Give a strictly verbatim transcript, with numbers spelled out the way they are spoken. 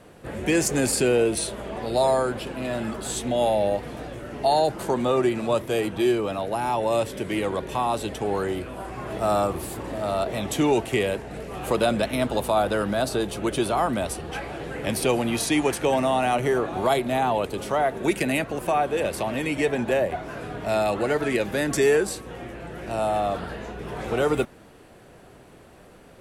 businesses, large and small, all promoting what they do and allow us to be a repository of uh, and toolkit for them to amplify their message, which is our message. And so when you see what's going on out here right now at the track, we can amplify this on any given day. Uh, whatever the event is, uh, whatever the